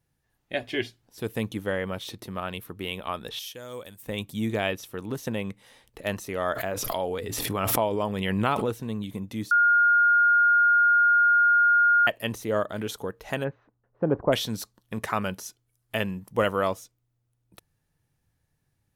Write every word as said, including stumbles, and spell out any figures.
Yeah, cheers. So thank you very much to Toumani for being on the show, and thank you guys for listening to N C R as always. If you want to follow along when you're not listening, you can do so at N C R underscore tennis. Send us questions and comments and whatever else